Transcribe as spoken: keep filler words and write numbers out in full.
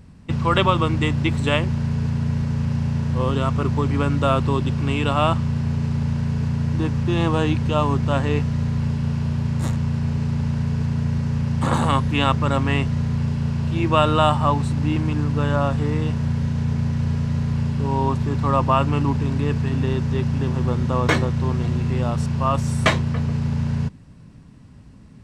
थोड़े बहुत बंदे दिख जाए, और यहाँ पर कोई भी बंदा तो दिख नहीं रहा। देखते हैं भाई क्या होता है कि यहाँ पर हमें की वाला हाउस भी मिल गया है, तो उसे थोड़ा बाद में लूटेंगे। पहले देख ले भाई बंदा वंदा तो नहीं है आसपास।